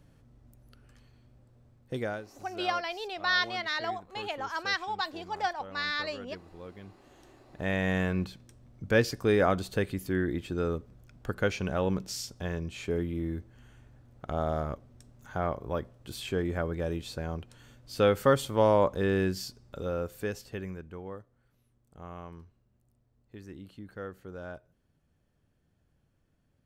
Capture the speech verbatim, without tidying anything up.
Hey guys คนเดียวอะไรนี่ในบ้านเนี่ยนะแล้วไม่เห็นหรออาม่าเขาบางทีเขาเดินออกมาอะไรอย่างเงี้ย and basically I'll just take you through each of the percussion elements and show you uh, how like just show you how we got each sound. So first of all is the fist hitting the door. Um, here's the E Q curve for that.